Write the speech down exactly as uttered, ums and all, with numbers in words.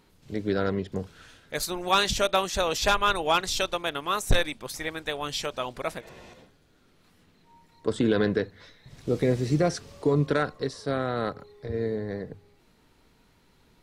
Liquid ahora mismo. Es un one shot a un Shadow Shaman, one shot a un Venomancer y posiblemente one shot a un Prophet. Posiblemente. Lo que necesitas contra esa... Eh,